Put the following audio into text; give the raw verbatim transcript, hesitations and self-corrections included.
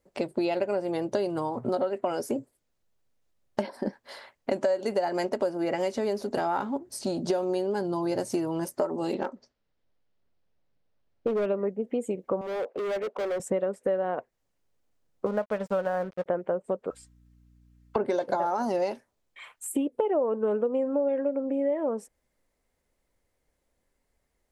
que fui al reconocimiento y no, no lo reconocí. Entonces, literalmente, pues hubieran hecho bien su trabajo si yo misma no hubiera sido un estorbo, digamos. Igual es muy difícil. ¿Cómo iba a reconocer a usted a una persona entre tantas fotos? Porque la acababa de ver. Sí, pero no es lo mismo verlo en un video.